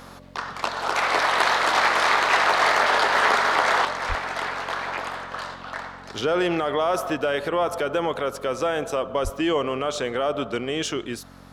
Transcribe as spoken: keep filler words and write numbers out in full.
Želim naglasiti da je Hrvatska demokratska zajednica bastion u našem gradu Drnišu i